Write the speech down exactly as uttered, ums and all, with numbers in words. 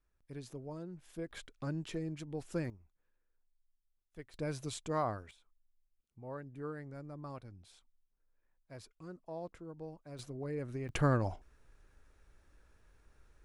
It is the one fixed, unchangeable thing, fixed as the stars, more enduring than the mountains, as unalterable as the way of the eternal.